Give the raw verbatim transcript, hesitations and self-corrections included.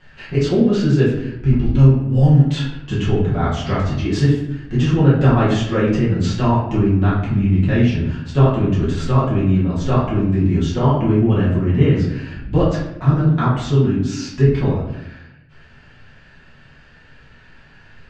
It's almost as if people don't want to talk about strategy, as if they just want to dive straight in and start doing that communication, start doing Twitter, start doing email, start doing video, start doing whatever it is. But I'm an absolute stickler